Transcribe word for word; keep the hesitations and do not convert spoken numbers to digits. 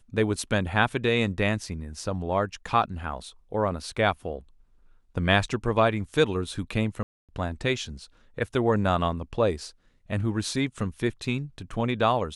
They would spend half a day in dancing in some large cotton house or on a scaffold, the master providing fiddlers who came from plantations, if there were none on the place, and who received from fifteen to twenty dollars